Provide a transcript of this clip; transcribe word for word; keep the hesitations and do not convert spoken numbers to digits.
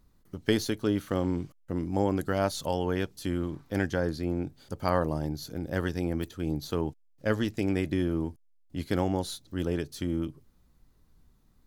But basically from, from mowing the grass all the way up to energizing the power lines and everything in between. So everything they do, you can almost relate it to